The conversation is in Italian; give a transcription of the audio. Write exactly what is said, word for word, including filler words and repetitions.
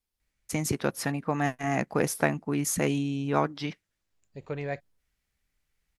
in situazioni come questa in cui sei oggi? E con i vecchi